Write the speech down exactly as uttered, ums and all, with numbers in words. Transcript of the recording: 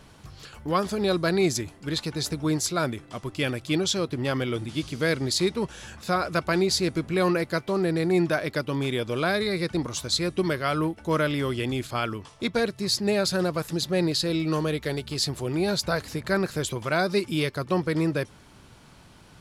Ο Άνθονι Αλμπανίζη βρίσκεται στην Κουίνσλανδη. Από εκεί ανακοίνωσε ότι μια μελλοντική κυβέρνησή του θα δαπανίσει επιπλέον εκατόν ενενήντα εκατομμύρια δολάρια για την προστασία του μεγάλου κοραλιογενή υφάλου. Υπέρ της νέας αναβαθμισμένης Έλληνο-Αμερικανικής συμφωνίας τάχθηκαν χθες το βράδυ οι εκατόν πενήντα